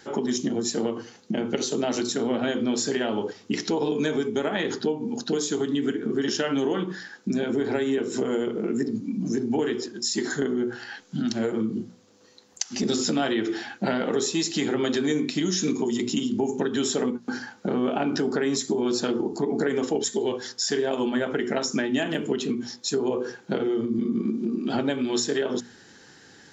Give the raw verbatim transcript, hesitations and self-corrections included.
колишнього цього персонажа цього ганебного серіалу. І хто головне відбирає, хто, хто сьогодні вирішальну роль виграє в відборі цих кіносценаріїв. Російський громадянин Кирющенков, який був продюсером антиукраїнського, це, українофобського серіалу «Моя прекрасна няня», потім цього ганебного серіалу